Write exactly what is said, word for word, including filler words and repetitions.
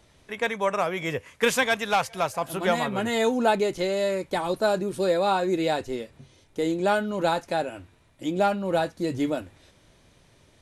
અમેરિકાની બોર્ડર આવી ગઈ છે. કૃષ્ણકાંતજી લાસ્ટ લાસ્ટ આપ શું કહેવા માંગો? મને એવું લાગે છે કે આવતા દિવસો એવા આવી રહ્યા છે કે ઇંગ્લેન્ડનું રાજકારણ, ઇંગ્લેન્ડનું રાજકીય જીવન